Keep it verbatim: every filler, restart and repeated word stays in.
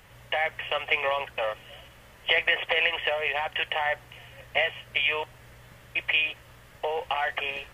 Typed something wrong, sir. Check the spelling, sir. You have to type S U P P O R T